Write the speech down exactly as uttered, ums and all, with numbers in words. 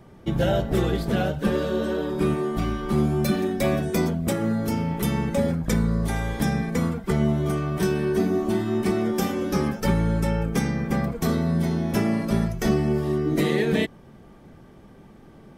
Vida do Estradão.